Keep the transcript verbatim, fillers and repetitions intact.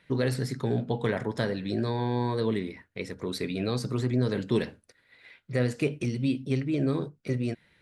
lugares así como un poco la ruta del vino de Bolivia. Ahí se produce vino, se produce vino de altura. ¿Y sabes qué? El vi- y el vino, el vino